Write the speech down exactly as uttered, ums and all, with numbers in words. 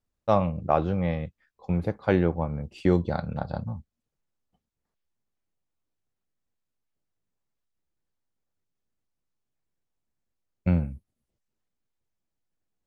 딱 나중에 검색하려고 하면 기억이 안 나잖아. 응,